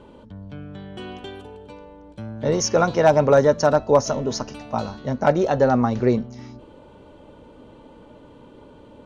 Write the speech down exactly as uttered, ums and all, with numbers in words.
Jadi sekarang kita akan belajar cara kuasa untuk sakit kepala. Yang tadi adalah migraine.